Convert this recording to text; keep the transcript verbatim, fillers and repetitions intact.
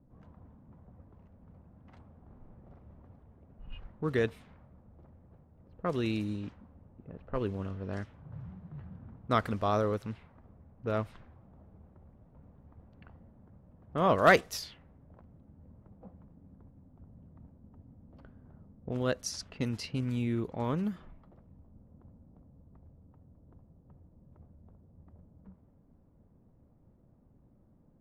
We're good. Probably... Yeah, there's probably one over there. Not gonna bother with them, though. Alright. Well, let's continue on.